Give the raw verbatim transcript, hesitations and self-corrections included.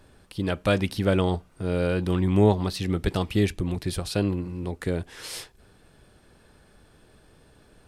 qui n'a pas d'équivalent euh, dans l'humour. Moi, si je me pète un pied, je peux monter sur scène. Donc, euh,